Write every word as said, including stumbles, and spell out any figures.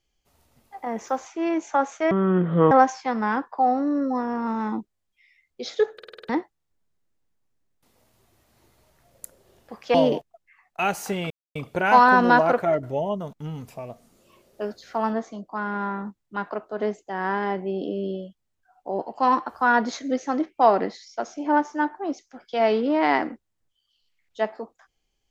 É, só se, só se uhum. relacionar com a estrutura, né? Porque... Oh, assim, para acumular macro... carbono... Hum, fala. Eu tô falando assim, com a macroporosidade e ou, com, a, com a distribuição de poros. Só se relacionar com isso, porque aí é... Já que o